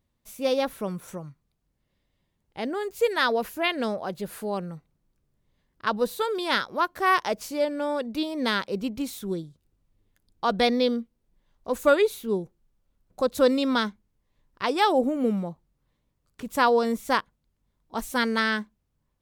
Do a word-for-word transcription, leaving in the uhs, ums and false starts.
aseɛ yɛ frɔmfrɔm. Ɛno nti na wɔfrɛ no Ɔgyefoɔ no. Abosome a waka akyire no din na ɛdidi soɔ yi: Ɔbɛnem, Oforisuo, Kotonima, Ayɛwohumumɔ, Kita wo nsa, Ɔsannaa,